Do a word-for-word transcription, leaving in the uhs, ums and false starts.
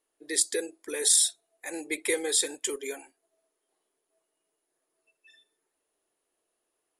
distant place and became a centurion.